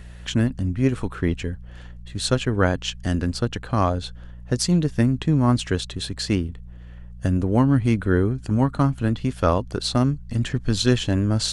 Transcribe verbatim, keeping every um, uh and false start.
Affectionate and beautiful creature, to such a wretch and in such a cause, had seemed a thing too monstrous to succeed, and the warmer he grew, the more confident he felt that some interposition must